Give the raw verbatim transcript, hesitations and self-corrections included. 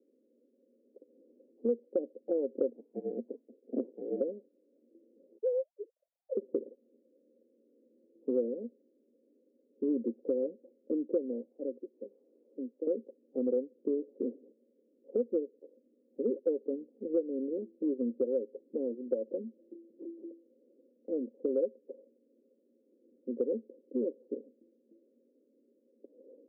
Looked up over the head. Where? We describe internal hieroglyphs inside Amram P L C. First, we open the menu using the right mouse button and select Group P L C.